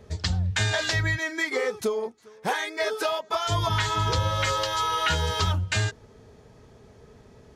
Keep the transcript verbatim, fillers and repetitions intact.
And living in the ghetto, hang it up a wall.